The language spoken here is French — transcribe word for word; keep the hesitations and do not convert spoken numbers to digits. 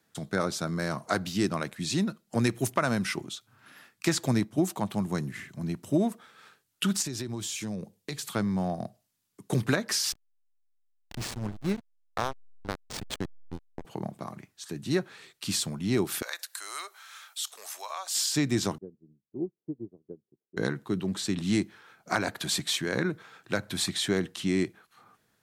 son père et sa mère habillés dans la cuisine, on n'éprouve pas la même chose. Qu'est-ce qu'on éprouve quand on le voit nu ? On éprouve toutes ces émotions extrêmement complexes qui sont liées à la sexualité proprement parlée. C'est-à-dire qui sont liées au fait que ce qu'on voit, c'est des organes génitaux, c'est des organes sexuels, que donc c'est lié à l'acte sexuel, l'acte sexuel qui est